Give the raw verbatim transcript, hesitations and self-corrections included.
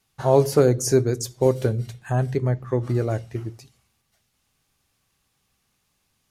Also exhibits potent antimicrobial activity.